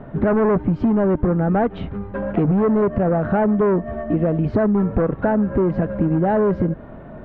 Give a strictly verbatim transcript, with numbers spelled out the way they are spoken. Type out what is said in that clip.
Entramos a la oficina de Pronamach, que viene trabajando y realizando importantes actividades en